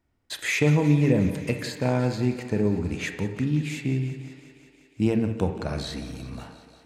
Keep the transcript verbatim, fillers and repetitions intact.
S všeho mírem v extázi, kterou když popíši, jen pokazím.